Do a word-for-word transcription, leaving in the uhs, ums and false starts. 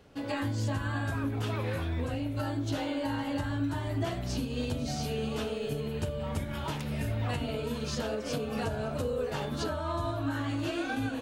感伤，微风吹来浪漫的气息，每一首情歌忽然充满意义。